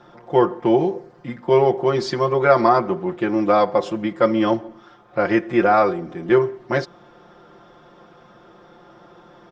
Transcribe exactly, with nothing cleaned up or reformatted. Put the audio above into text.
cortou e colocou em cima do gramado, porque não dava para subir caminhão para retirá-la, entendeu? Mas